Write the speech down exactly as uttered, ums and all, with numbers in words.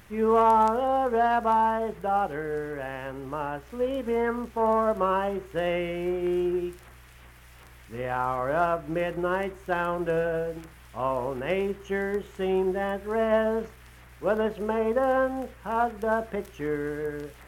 You are a rabbi's daughter and must leave him for my sake. The hour of midnight sounded, all nature seemed at rest, where this maiden hugged a picture